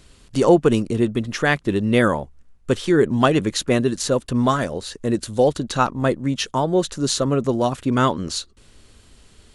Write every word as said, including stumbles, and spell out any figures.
The opening, it had been contracted and narrow, but here it might have expanded itself to miles, and its vaulted top might reach almost to the summit of the lofty mountains.